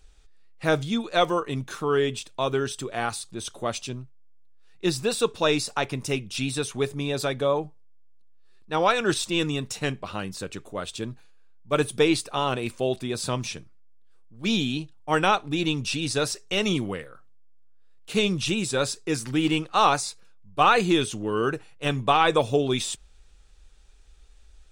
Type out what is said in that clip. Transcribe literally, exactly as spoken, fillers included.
Have you ever encouraged others to ask this question? Is this a place I can take Jesus with me as I go? Now, I understand the intent behind such a question, but it's based on a faulty assumption. We are not leading Jesus anywhere. King Jesus is leading us by his word and by the Holy Spirit.